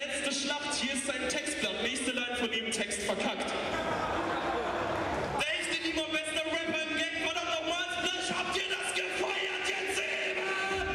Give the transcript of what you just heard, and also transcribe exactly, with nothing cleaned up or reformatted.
Letzte Schlacht, hier ist sein Textblatt. Nächste Line von ihm, Text verkackt. Der ist nicht immer bester Rapper im Game, verdammt nochmal, Splash, habt ihr das gefeiert jetzt eben?